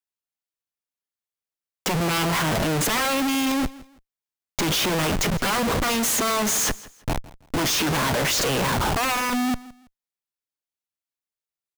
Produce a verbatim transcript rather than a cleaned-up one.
Did Mom have anxiety? Did she like to go places? Would she rather stay at home?